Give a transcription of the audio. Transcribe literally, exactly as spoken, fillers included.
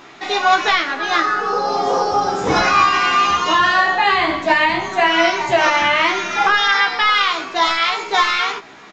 电风扇好不要？花瓣转转转。